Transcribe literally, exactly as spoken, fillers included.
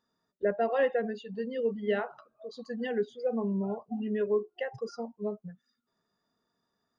La parole est à Monsieur Denys Robiliard, pour soutenir le sous-amendement numéro quatre cent vingt-neuf.